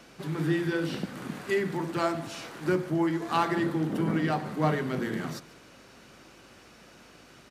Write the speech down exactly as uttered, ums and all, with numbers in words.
Medidas importantes de apoio à agricultura e à pecuária madeirense.